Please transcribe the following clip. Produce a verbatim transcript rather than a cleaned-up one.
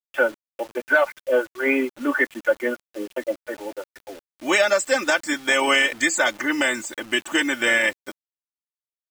of the draft as we look at it against the second stakeholder report. We understand that there were disagreements between the